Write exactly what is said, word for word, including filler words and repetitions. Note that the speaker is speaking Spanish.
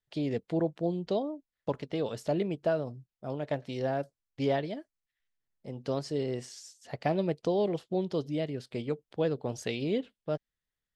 aquí de puro punto, porque te digo, está limitado a una cantidad diaria. Entonces, sacándome todos los puntos diarios que yo puedo conseguir, va